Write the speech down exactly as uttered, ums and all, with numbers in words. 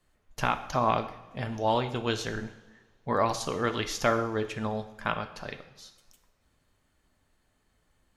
Top Dog and Wally the Wizard were also early Star Original comic titles.